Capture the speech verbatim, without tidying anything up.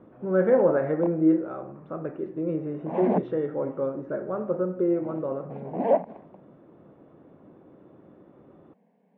My friend was like having this um some package thing. He said he said he share with four people. It's like one person pay one dollar.